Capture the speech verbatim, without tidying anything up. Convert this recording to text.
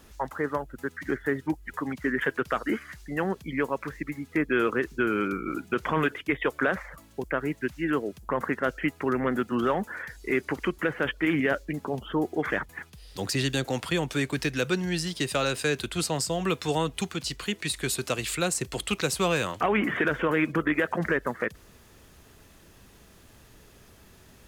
en présence depuis le Facebook du comité des fêtes de Pardis. Sinon, il y aura possibilité de, de, de prendre le ticket sur place au tarif de dix euros. Entrée gratuite pour le moins de douze ans et pour toute place achetée, il y a une conso offerte. Donc si j'ai bien compris, on peut écouter de la bonne musique et faire la fête tous ensemble pour un tout petit prix puisque ce tarif-là, c'est pour toute la soirée. Hein. Ah oui, c'est la soirée bodega complète en fait.